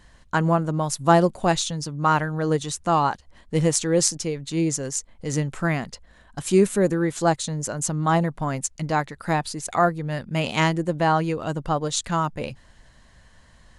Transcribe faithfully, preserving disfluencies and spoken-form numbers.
on one of the most vital questions of modern religious thought, the historicity of Jesus, is in print. A few further reflections on some minor points in Doctor Crapsey's argument may add to the value of the published copy.